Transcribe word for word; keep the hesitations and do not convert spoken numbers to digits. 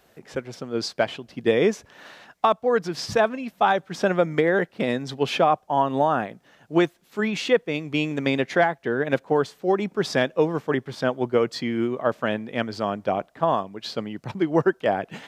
et cetera, some of those specialty days. Upwards of seventy-five percent of Americans will shop online, with free shipping being the main attractor. And of course, forty percent, over forty percent will go to our friend Amazon dot com, which some of you probably work at.